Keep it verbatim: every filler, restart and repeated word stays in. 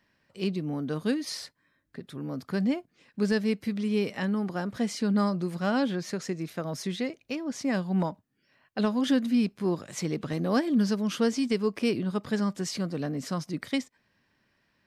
et du monde russe, que tout le monde connaît. Vous avez publié un nombre impressionnant d'ouvrages sur ces différents sujets et aussi un roman. Alors aujourd'hui, pour célébrer Noël, nous avons choisi d'évoquer une représentation de la naissance du Christ